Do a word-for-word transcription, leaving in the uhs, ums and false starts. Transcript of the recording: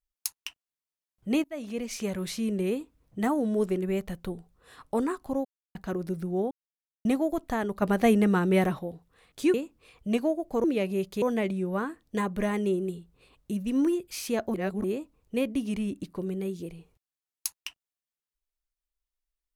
Nĩ thaa igĩrĩ cia rũcinĩ na ũmũthĩ nĩ wetatũ. Onakorwo karũthuthuo nĩ gũgũtanũka mathaa-inĩ ma mĩaraho. Kiugo nĩ gũgũkorwo kiumia gĩkĩ na riũa na mbura nini. Ithimi cia ũrugarĩ nĩ digirii ikũmi na igĩrĩ.